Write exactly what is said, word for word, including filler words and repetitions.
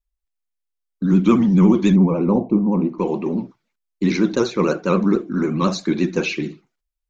Le domino dénoua lentement les cordons et jeta sur la table le masque détaché.